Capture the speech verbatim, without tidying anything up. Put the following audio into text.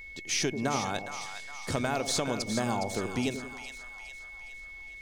should not come out of someone's mouth or be in